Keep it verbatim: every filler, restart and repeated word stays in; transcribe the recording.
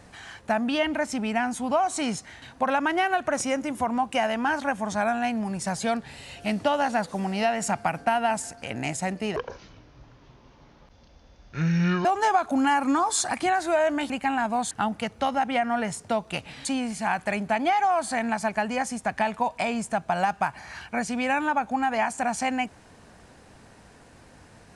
también recibirán su dosis. Por la mañana, el presidente informó que además reforzarán la inmunización en todas las comunidades apartadas en esa entidad. ¿Dónde vacunarnos? Aquí en la Ciudad de México en la dos, aunque todavía no les toque. Sí, a treintañeros en las alcaldías Iztacalco e Iztapalapa recibirán la vacuna de AstraZeneca.